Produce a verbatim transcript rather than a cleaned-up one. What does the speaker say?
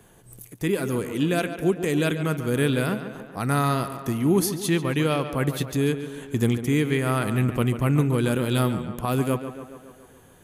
தெரியும், அது எல்லாருக்கும் போட்டு எல்லாருக்குமே அது வரல. ஆனால் இதை யோசித்து வடிவாக படிச்சுட்டு இது எங்களுக்கு தேவையா என்னென்னு பண்ணி பண்ணுங்க எல்லாரும், எல்லாம் பாதுகாப்பு